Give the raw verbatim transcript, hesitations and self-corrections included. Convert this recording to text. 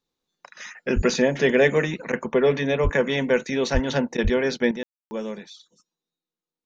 El presidente Gregory recuperó el dinero que había invertido años anteriores vendiendo jugadores.